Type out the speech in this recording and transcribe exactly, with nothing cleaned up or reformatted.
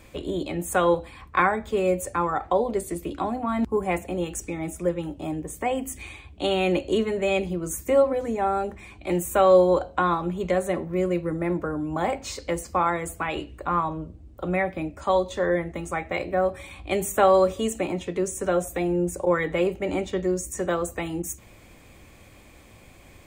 eat. And so our kids, our oldest is the only one who has any experience living in the States. And even then he was still really young. And so um, he doesn't really remember much as far as like um, American culture and things like that go. And so he's been introduced to those things, or they've been introduced to those things.